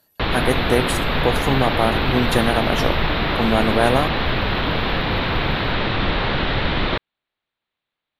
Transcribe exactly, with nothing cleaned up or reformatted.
Aquest text pot formar part d'un gènere major, com la novel·la.